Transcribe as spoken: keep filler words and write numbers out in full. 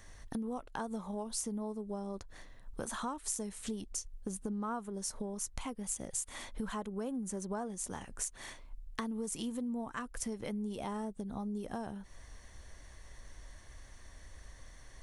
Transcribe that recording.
And what other horse in all the world was half so fleet as the marvellous horse Pegasus, who had wings as well as legs, and was even more active in the air than on the earth?